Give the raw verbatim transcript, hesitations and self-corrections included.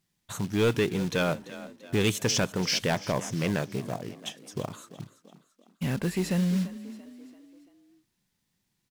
würde, in der Berichterstattung stärker auf Männergewalt zu achten. Ja, das ist ein